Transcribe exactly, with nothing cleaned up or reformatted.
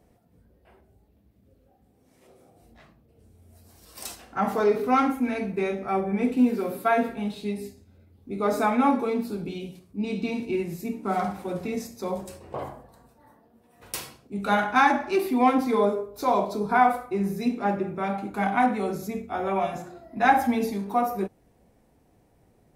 And for the front neck depth, I'll be making use of five inches because I'm not going to be needing a zipper for this top. You can add, if you want your top to have a zip at the back, you can add your zip allowance. That means you cut the